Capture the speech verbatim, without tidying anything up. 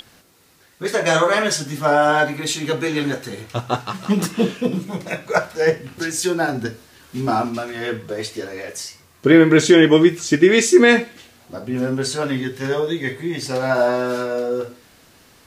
Questa, caro Remes, ti fa ricrescere i capelli anche a te. Guarda, è impressionante. Mamma mia, che bestia, ragazzi. Prime impressioni positivissime? La prima impressione che te devo dire che qui sarà